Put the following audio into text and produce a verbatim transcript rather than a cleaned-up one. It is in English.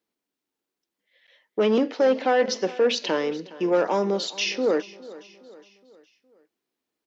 When you play cards the first time, you are almost sure